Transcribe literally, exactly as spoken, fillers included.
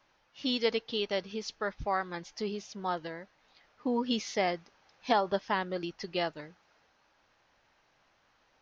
He dedicated his performance to his mother, who he said "held the family together".